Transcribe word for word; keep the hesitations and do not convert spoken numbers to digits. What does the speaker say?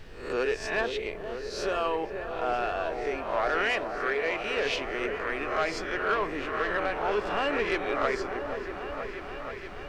good at asking. So, uh, they brought her in. Great idea. She gave great advice to the girls. You should bring her back all the time to give advice to the girls.